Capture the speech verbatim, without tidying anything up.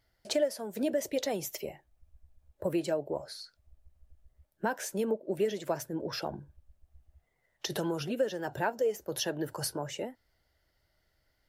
Ciele są w niebezpieczeństwie, powiedział głos. Max nie mógł uwierzyć własnym uszom. Czy to możliwe, że naprawdę jest potrzebny w kosmosie?